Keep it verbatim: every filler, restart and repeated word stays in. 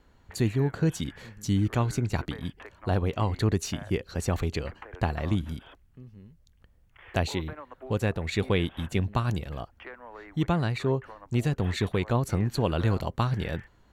最优科技及高性价比，来为澳洲的企业和消费者带来利益。但是我在董事会已经八年了，一般来说，你在董事会高层做了六到八年，